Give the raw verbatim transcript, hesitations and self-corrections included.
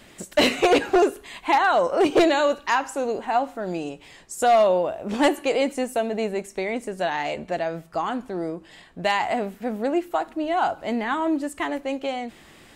It was hell, you know, it was absolute hell for me. So let's get into some of these experiences that I, that I've gone through that have, have really fucked me up. And now I'm just kind of thinking,